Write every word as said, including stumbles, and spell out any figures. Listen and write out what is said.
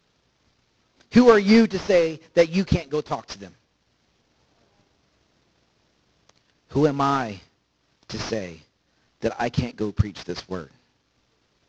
Who are you to say that you can't go talk to them? Who am I to say that I can't go preach this word?